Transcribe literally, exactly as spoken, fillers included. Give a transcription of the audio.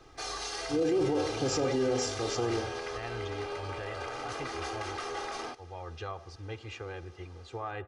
E hoje eu vou receber essa situação, né? Energy on the day. I think the problem of our job was making sure everything was right.